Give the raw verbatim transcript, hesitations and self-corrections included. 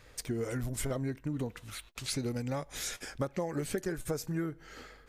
parce qu'elles vont faire mieux que nous dans tous ces domaines-là. Maintenant, le fait qu'elles fassent mieux